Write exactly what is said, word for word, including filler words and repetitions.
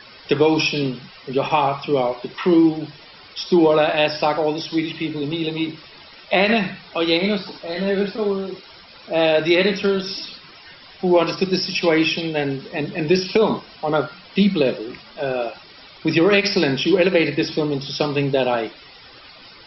devotion of your heart throughout. The crew, Sturla, Asak, all the Swedish people, Emil, Emil, Anna og Janus, Anna Østerud, uh, the editors who understood the situation, and, and, and this film on a deep level. Uh, with your excellence, you elevated this film into something that I